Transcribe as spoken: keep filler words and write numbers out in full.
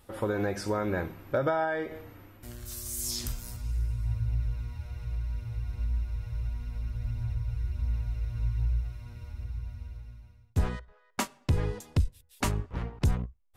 for the next one then. Bye bye.